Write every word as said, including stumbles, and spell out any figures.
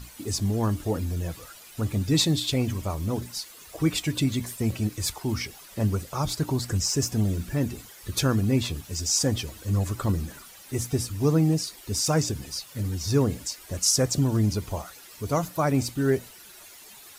is more important than ever. When conditions change without notice, quick strategic thinking is crucial, and with obstacles consistently impending, determination is essential in overcoming them. It's this willingness, decisiveness, and resilience that sets Marines apart. With our fighting spirit,